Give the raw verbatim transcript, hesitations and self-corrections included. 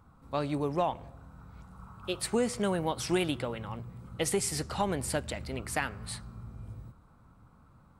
Well, you were wrong. It's worth knowing what's really going on, as this is a common subject in exams.